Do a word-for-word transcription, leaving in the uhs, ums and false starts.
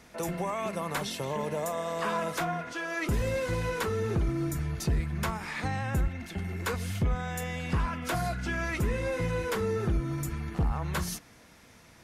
The world on our shoulders. I torture you. Take my hand through the flames. I torture you. I'm a